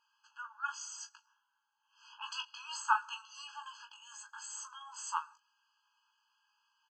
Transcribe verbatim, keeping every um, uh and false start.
the risk, and to do something even if it is a small something.